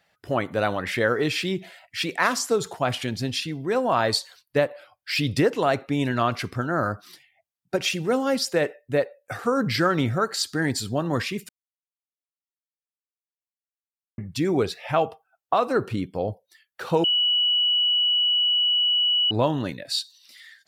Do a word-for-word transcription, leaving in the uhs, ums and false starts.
point that I want to share is she she asked those questions and she realized that she did like being an entrepreneur, but she realized that that her journey, her experience is one where she could do was help other people cope with loneliness.